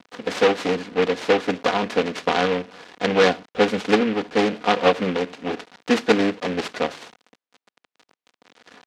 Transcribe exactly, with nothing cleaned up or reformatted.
associated with a social downturn spiral, and where persons living with pain are often met with disbelief and mistrust.